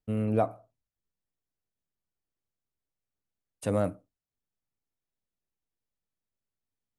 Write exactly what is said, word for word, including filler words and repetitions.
مم، لا. تمام.